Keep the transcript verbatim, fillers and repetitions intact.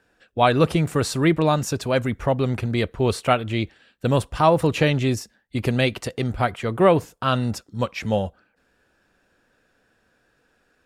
While looking for a cerebral answer to every problem can be a poor strategy, the most powerful changes you can make to impact your growth and much more.